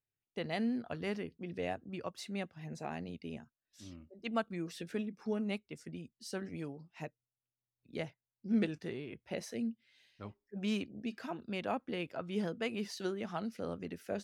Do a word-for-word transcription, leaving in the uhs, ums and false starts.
den anden og lette ville være, at vi optimerer på hans egne idéer. Mm. Men det måtte vi jo selvfølgelig pure nægte, fordi så ville vi jo have ja, meldt øh, pas, ikke? No. Vi, vi kom med et oplæg, og vi havde begge svedige håndflader ved det første